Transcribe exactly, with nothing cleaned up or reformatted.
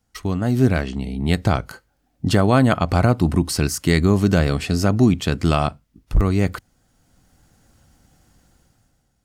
Szło najwyraźniej nie tak. Działania aparatu brukselskiego wydają się zabójcze dla projektu.